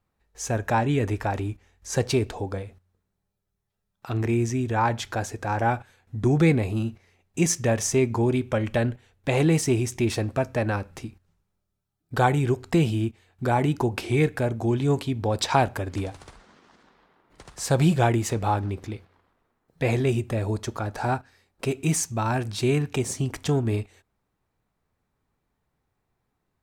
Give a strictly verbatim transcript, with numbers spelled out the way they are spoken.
सरकारी अधिकारी सचेत हो गए। अंग्रेजी राज का सितारा डूबे नहीं, इस डर से गोरी पलटन पहले से ही स्टेशन पर तैनात थी। गाड़ी रुकते ही गाड़ी को घेर कर गोलियों की बौछार कर दिया। सभी गाड़ी से भाग निकले। पहले ही तय हो चुका था कि इस बार जेल के सींगचों में